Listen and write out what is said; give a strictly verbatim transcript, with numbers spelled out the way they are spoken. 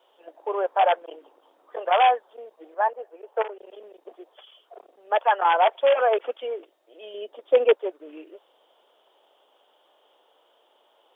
mukuru weparamende kuti ngavazvidzi vandiziviso inini kuti matanho avatora ekuti tichengete